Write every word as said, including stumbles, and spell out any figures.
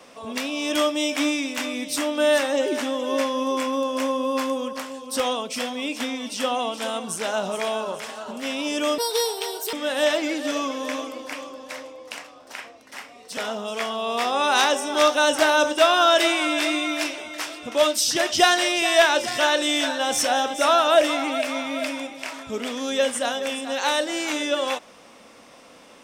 میرو میگیری تو میدون تا که میگی جانم زهرا میرو میگیری تو میدون زهرا از نو غضب داری بند شکنی از خلیل نسب داری روی زمین علی